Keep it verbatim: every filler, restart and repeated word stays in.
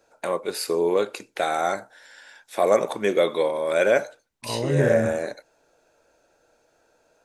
É uma pessoa que tá falando comigo agora, que Olha, é